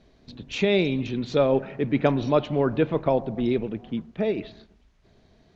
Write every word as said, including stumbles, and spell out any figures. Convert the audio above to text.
to change, and so it becomes much more difficult to be able to keep pace.